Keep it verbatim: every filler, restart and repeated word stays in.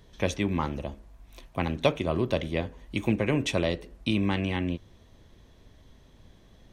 que es diu mandra. Quan em toqui la loteria, hi compraré un xalet i me n'hi aniré.